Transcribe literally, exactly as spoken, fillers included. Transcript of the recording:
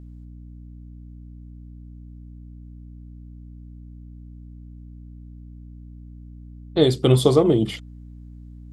É, esperançosamente.